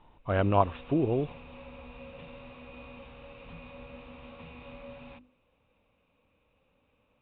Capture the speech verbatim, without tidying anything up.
I am not a fool.